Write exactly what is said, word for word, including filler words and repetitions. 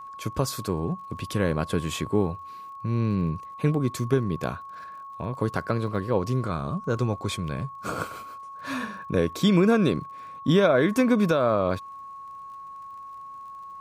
주파수도 비키라에 맞춰주시고 음 행복이 두 배입니다. 어, 거기 닭강정 가게가 어딘가 나도 먹고 싶네. 네, 김은하님, 이야 일 등급이다.